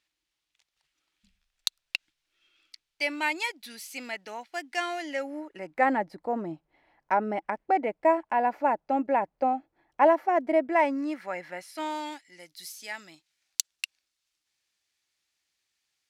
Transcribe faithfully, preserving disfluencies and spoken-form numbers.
Tema nye du si me dɔwɔƒe gãwo le wu le Ghana dukɔ me. Ame akpe ɖeka alafa atɔ̃ blaatɔ̃ alafa adre blaenyi vɔ eve sɔŋ le du sia me.